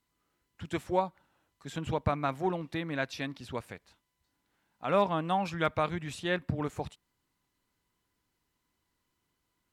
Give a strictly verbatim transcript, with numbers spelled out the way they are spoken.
Toutefois, que ce ne soit pas ma volonté, mais la tienne qui soit faite. » Alors un ange lui apparut du ciel pour le fortifier.